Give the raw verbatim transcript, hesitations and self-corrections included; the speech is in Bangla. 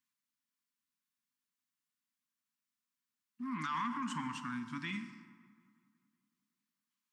হুম, আমার কোনো সমস্যা নেই। যদি